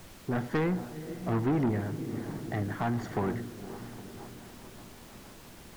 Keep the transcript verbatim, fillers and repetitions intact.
Laffey, Aurelia, and Hunsford.